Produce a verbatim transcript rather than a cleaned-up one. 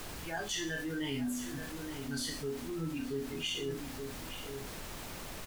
piace la violenza, ma se qualcuno gli colpisce la vita,